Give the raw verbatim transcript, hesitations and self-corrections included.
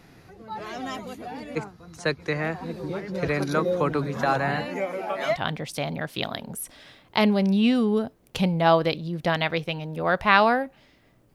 देख सकते हैं फ्रेंड लोग फोटो खिंचा रहे हैं to understand your feelings. And when you can know that you've done everything in your power,